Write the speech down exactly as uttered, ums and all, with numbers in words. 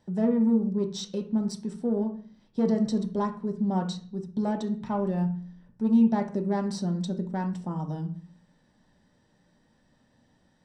the very room which, eight months before, he had entered black with mud, with blood and powder, bringing back the grandson to the grandfather.